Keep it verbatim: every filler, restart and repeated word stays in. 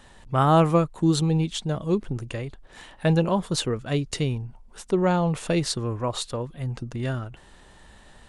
Marfa Kuzminichna opened the gate, and an officer of eighteen, with the round face of a Rostov, entered the yard.